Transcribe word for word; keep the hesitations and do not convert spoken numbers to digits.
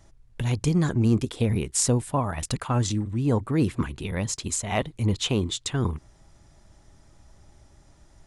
"But I did not mean to carry it so far as to cause you real grief, my dearest," he said in a changed tone.